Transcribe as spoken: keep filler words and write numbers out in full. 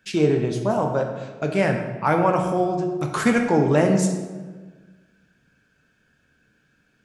appreciate it as well. But again, I want to hold a critical lens